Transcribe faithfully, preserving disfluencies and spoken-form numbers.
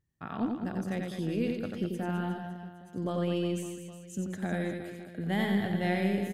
Wow, that was very cute. Got pizza, lollies, some Coke, then a very